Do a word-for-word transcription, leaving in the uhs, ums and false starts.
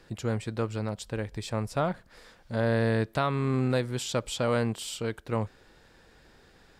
i czułem się dobrze na czterech tysiącach. Tam najwyższa przełęcz, którą